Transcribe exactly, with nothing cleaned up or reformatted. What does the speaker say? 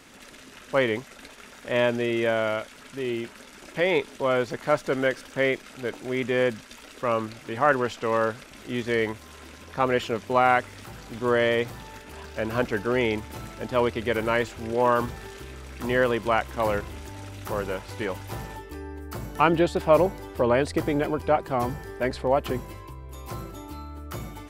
plating, and the uh, the paint was a custom mixed paint that we did from the hardware store using a combination of black, gray, and hunter green until we could get a nice warm, nearly black color for the steel. I'm Joseph Huddle for landscaping network dot com. Thanks for watching.